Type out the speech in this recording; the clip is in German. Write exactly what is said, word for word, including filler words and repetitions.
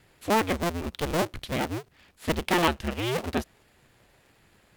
vorgehoben und gelobt werden für die Galanterie und das